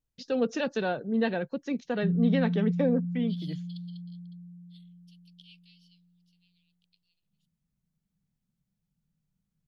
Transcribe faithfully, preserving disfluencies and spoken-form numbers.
人もチラチラ見ながらこっちに来たら逃げなきゃみたいな雰囲気です。ちょっと警戒心を持ちながらって感じなんです